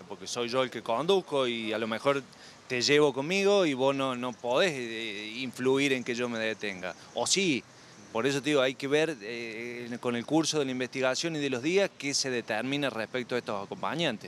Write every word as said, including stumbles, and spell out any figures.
Porque soy yo el que conduzco y a lo mejor te llevo conmigo y vos no, no podés influir en que yo me detenga. O sí, por eso te digo, hay que ver eh, con el curso de la investigación y de los días qué se determina respecto a estos acompañantes.